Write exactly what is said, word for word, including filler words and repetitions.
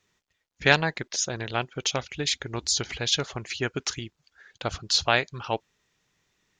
Ferner gibt es eine landwirtschaftlich genutzte Fläche von vier Betrieben, davon zwei im Hauptbetrieb.